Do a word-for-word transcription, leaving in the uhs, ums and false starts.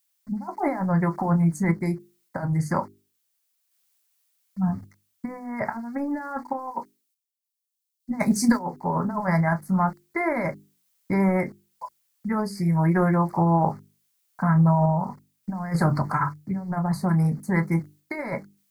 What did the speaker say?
名古屋の旅行に連れて行ったんですよ。はい。で、あの、みんな、こう、ね、一度、こう、名古屋に集まって、で、両親をいろいろこう、あの、名古屋城とか、いろんな場所に連れて行って、